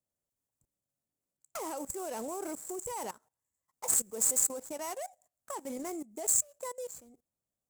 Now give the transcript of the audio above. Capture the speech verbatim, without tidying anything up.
Aha tura ur reffut ara, aseggas-a s wakraren qabel ma nedder s lkanisen.